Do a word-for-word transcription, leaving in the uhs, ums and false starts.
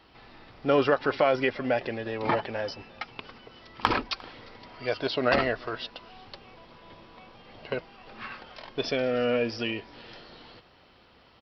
Knows Rockford Fosgate from back in the day will recognize them. We got this one right here first. Okay. This uh, is the